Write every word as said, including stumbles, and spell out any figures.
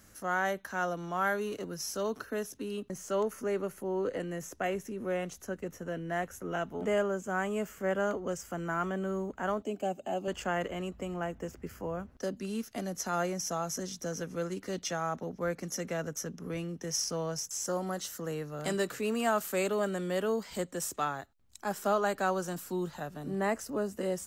fried calamari. It was so crispy and so flavorful, and the spicy ranch took it to the next level. Their lasagna fritta was phenomenal. I don't think I've ever tried anything like this before. The beef and Italian sausage does a really good job of working together to bring this sauce so much flavor. And the creamy Alfredo in the middle hit the spot. I felt like I was in food heaven. Next was their